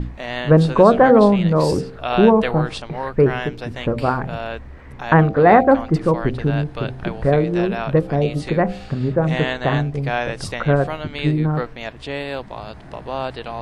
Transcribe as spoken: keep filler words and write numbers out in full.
And when so God alone knows uh, who there were some war crimes, I think. Uh, I'm glad of this opportunity that, to tell you that, that I regret the misunderstanding and then the guy that's standing in front of me who broke me out of jail, blah blah blah, did all